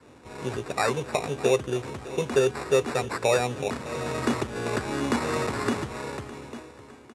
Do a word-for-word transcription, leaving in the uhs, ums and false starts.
Es ist eigenverantwortlich und selbstwirksam steuern kann.